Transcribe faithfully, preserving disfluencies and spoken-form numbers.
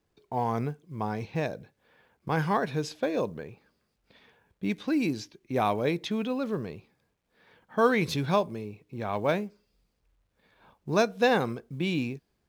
on my head. My heart has failed me. Be pleased, Yahweh, to deliver me. Hurry to help me, Yahweh. Let them be